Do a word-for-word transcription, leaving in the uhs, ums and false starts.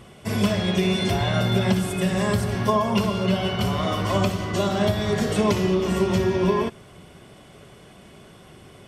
Maybe happenstance, or that I'm up like a total fool.